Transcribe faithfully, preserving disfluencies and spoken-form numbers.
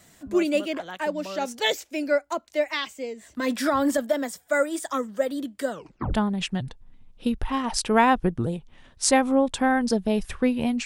Booty naked, I, like I will shove this finger up their asses. My drawings of them as furries are ready to go. Astonishment. He passed rapidly, several turns of a three-inch